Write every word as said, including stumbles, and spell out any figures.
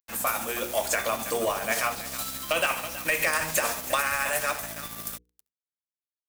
ฝ่ามือออกจากลำตัวนะครับระดับในการจับมานะครับ